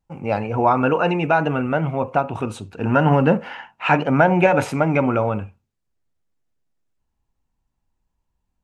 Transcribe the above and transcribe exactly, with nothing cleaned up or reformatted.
يعني هو عملوه انمي بعد ما المانهوا بتاعته خلصت. المانهوا ده حاجه مانجا، بس مانجا ملونه.